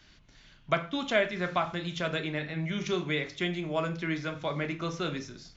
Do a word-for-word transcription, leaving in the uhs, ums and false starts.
But two charities have partnered each other in an unusual way, exchanging volunteerism for medical services.